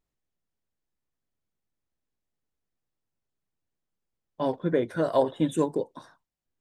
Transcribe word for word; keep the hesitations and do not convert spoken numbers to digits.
哦，魁北克哦，我听说过。